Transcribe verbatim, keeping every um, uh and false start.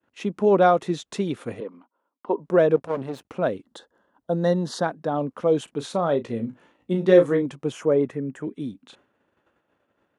She poured out his tea for him, put bread upon his plate, and then sat down close beside him, endeavouring to persuade him to eat.